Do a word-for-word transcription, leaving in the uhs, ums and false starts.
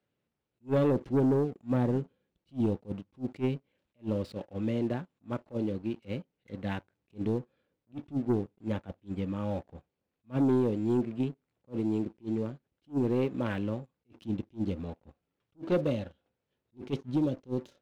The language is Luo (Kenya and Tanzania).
Giwang'o thuolo mar tiyo kod tuke e loso omenda makonyogi e, e dak kendo gitugo nyaka pinje maoko, mamiyo nying gi kod nying pinywa ting're malo e kind pinje moko. Tuke ber nikech ji mathoth